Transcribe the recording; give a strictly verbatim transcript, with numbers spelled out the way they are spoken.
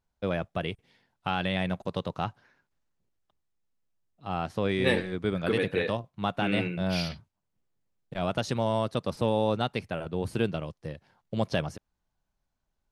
はやっぱり、あ、恋愛のこととか、あ、そうね、いう部分が出てくる含めて。と、またね、ううん。ん。いや、私もちょっとそうなってきたらどうするんだろうって思っちゃいますよ。